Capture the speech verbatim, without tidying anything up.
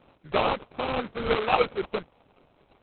God's plan for your life is to